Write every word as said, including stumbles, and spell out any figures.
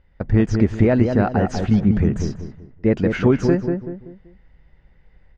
Pilz gefährlicher als Fliegenpilz. Detlef Schulze